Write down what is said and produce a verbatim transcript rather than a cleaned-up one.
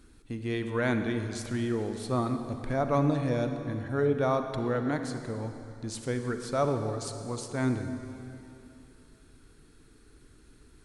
He gave Randy, his three-year-old son, a pat on the head and hurried out to where Mexico, his favorite saddle horse, was standing.